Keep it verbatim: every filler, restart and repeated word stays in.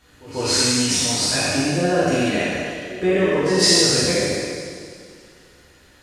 por sí mismos, actividad a actividad, pero potencian los efectos.